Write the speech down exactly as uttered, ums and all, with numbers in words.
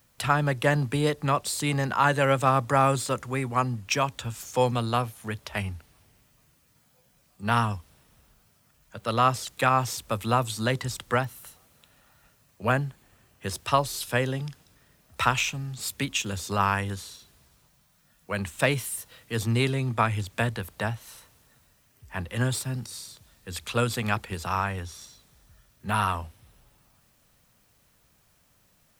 Time again be it not seen in either of our brows that we one jot of former love retain. Now, at the last gasp of love's latest breath, when, his pulse failing, passion speechless lies, when faith is kneeling by his bed of death, and innocence is closing up his eyes, now,